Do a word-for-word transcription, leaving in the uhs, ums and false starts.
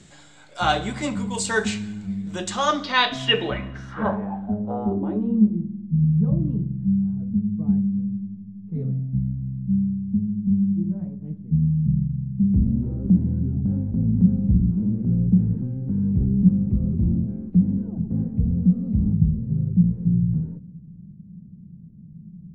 Uh, you can Google search the Tomcat siblings. Uh, my name is Joni. Uh, Bryce and Kaylee. Good night. Thank you.